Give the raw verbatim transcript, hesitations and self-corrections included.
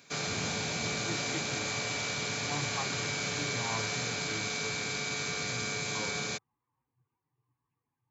This city, one hundred fifty miles northeast of Pensacola.